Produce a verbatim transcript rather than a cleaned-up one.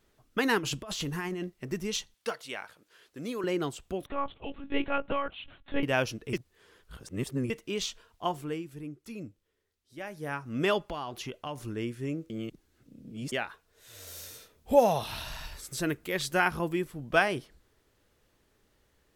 Mijn naam is Sebastian Heijnen en dit is Dartjagen, de nieuwe Nederlandse podcast over W K Darts tweeduizend één. Dit is aflevering tien. Ja, ja, mijlpaaltje aflevering. Ja. Oh, dan zijn de kerstdagen alweer voorbij.